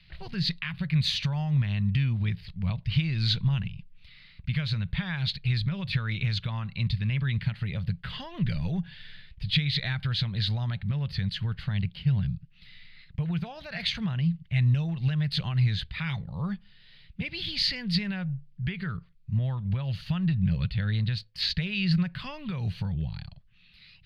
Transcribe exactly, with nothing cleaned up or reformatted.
What will this African strongman do with, well, his money? Because in the past, his military has gone into the neighboring country of the Congo to chase after some Islamic militants who are trying to kill him. But with all that extra money and no limits on his power, maybe he sends in a bigger, more well-funded military and just stays in the Congo for a while.